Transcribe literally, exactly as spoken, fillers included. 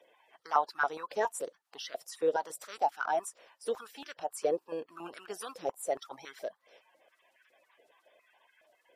Laut Mario Kerzel, Geschäftsführer des Trägervereins, suchen viele Patienten nun im Gesundheitszentrum Hilfe.